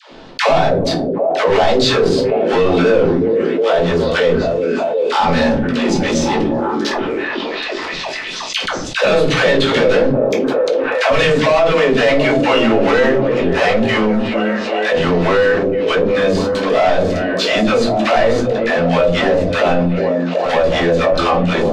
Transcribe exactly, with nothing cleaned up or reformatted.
But the righteous will live by his praise. Amen. Please be seated. Let us pray together. Heavenly Father, we thank you for your word. We thank you that your word witnessed to us Jesus Christ and what he has done, what he has accomplished.